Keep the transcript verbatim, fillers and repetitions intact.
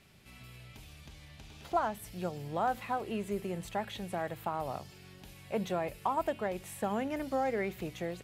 Plus, you'll love how easy the instructions are to follow. Enjoy all the great sewing and embroidery features